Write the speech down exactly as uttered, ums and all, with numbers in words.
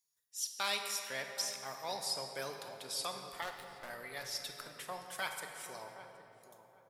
Spike strips are also built into some parking areas to control traffic flow.